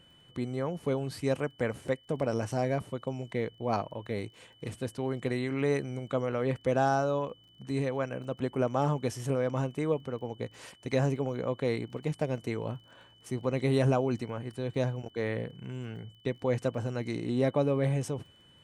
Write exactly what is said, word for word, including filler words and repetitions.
opinión fue un cierre perfecto para la saga. Fue como que, wow, ok, esto estuvo increíble, nunca me lo había esperado. Dije, bueno, era una película más, aunque sí se lo veía más antigua, pero como que te quedas así como que, ok, ¿por qué es tan antigua? Se supone que ya es la última, y tú te quedas como que, "Mm, ¿qué puede estar pasando aquí?". Y ya cuando ves eso